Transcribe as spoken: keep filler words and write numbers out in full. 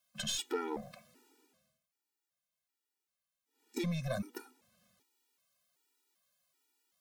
Dispel. Imigrante.